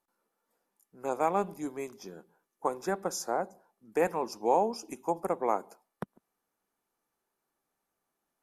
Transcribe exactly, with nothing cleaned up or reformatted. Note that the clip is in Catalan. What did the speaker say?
Nadal en diumenge, quan ja ha passat, ven els bous i compra blat.